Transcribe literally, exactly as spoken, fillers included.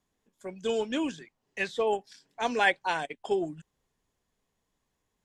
from doing music. And so I'm like, all right, cool.